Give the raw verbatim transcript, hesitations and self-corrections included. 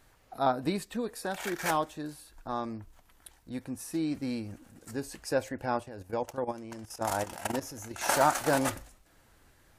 Uh, these two accessory pouches, um, you can see the this accessory pouch has Velcro on the inside, and this is the shotgun